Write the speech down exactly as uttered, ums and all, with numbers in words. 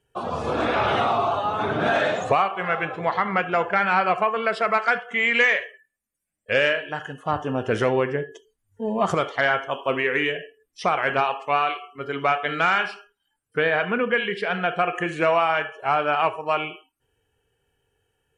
فاطمة بنت محمد لو كان هذا فضل لسبقتك إليه، إيه لكن فاطمة تزوجت وأخذت حياتها الطبيعية، صار عندها أطفال مثل باقي الناس، فمنو قال لك أن ترك الزواج هذا أفضل؟